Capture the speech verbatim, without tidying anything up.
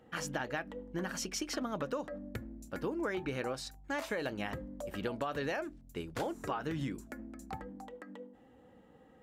As dagat na nakasiksik sa mga bato. But don't worry, Bijeros. Natural lang yan. If you don't bother them, they won't bother you.